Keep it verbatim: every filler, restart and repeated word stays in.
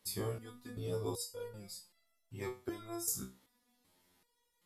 Yo tenía dos años y apenas